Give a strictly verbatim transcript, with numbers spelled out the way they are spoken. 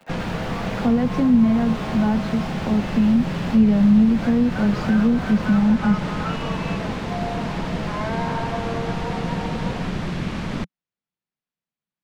Collecting metal badges or pins, either military or civil, is known as